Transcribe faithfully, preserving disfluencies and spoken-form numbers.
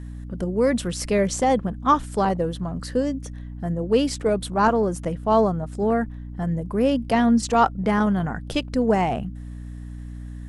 But the words were scarce said when off fly those monks' hoods, and the waist ropes rattle as they fall on the floor, and the grey gowns drop down and are kicked away.